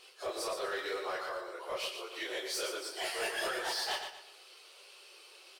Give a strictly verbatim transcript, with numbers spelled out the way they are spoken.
comes on the radio in my car, I'm going to question what U ninety-seven is going to bring.